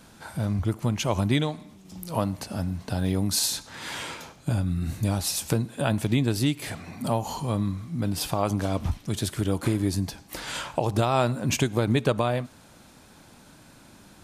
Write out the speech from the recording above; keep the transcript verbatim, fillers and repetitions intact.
Ähm, Glückwunsch auch an Dino und an deine Jungs. Ähm, ja, es ist ein verdienter Sieg, auch ähm, wenn es Phasen gab, wo ich das Gefühl hatte, okay, wir sind auch da ein, ein Stück weit mit dabei.